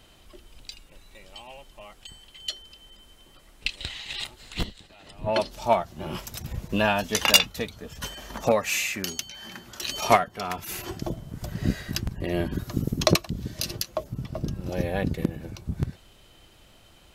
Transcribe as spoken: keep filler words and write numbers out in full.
Take it all apart. All apart now. Now I just gotta take this horseshoe part off. Yeah. The way I did it.